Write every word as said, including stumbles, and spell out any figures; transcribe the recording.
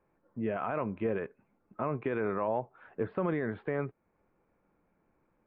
Yeah, I don't get it. I don't get it at all. If somebody understands